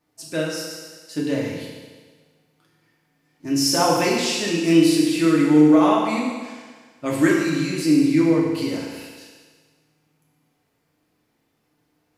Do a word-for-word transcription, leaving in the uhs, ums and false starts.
best today. And salvation insecurity will rob you of really using your gift.